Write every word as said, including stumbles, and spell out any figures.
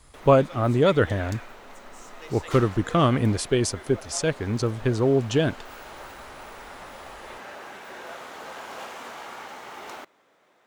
But, on the other hand, what could have become, in the space of fifty seconds, of his old gent?